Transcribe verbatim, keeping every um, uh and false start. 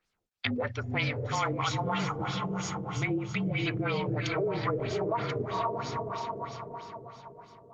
At the same time, maybe we will